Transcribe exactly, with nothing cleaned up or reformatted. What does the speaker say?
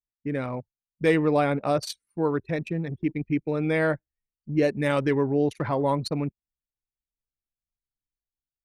You know, they rely on us for retention and keeping people in there, yet now there were rules for how long someone